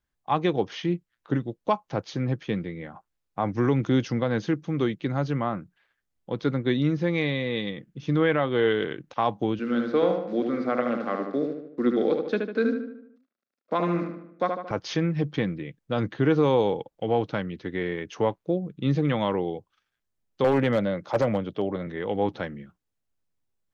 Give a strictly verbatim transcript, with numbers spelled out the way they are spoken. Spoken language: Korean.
악역 없이 그리고 꽉 닫힌 해피엔딩이야. 아, 물론 그 중간에 슬픔도 있긴 하지만 어쨌든 그 인생의 희노애락을 다 보여주면서 모든 사랑을 다루고 그리고 어쨌든 꽉, 꽉 닫힌 해피엔딩. 난 그래서 어바웃 타임이 되게 좋았고 인생 영화로 떠올리면은 가장 먼저 떠오르는 게 어바웃 타임이야.